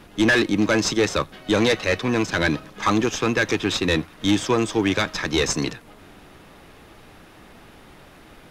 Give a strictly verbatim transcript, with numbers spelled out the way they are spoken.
이날 임관식에서 영예 대통령상은 광주초선대학교 출신인 이수원 소위가 차지했습니다.